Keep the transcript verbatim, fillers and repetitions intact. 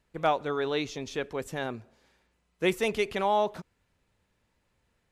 about their relationship with him. They think it can all